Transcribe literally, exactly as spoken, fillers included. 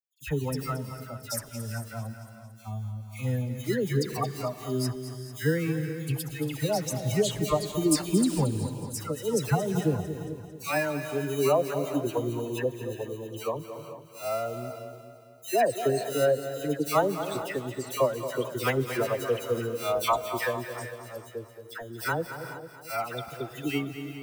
trade one time to start playing that round. Um, and really great talk about his very interesting interaction. He actually brought two teams for me. So, Amy, how are you doing? I am doing really well. Thank you to one and only Rick and one and only John. Um, yeah, so it's, uh, it's been a good time. Just getting this started. So it's nice to have our first brilliant uh, match with them. As the time is now. Uh, and I think it's really